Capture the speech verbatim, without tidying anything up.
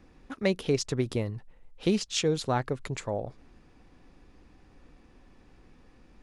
Do not make haste to begin. Haste shows lack of control.